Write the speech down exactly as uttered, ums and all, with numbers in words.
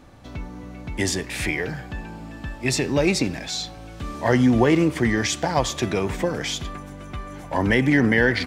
Is it fear? Is it laziness? Are you waiting for your spouse to go first? Or maybe your marriage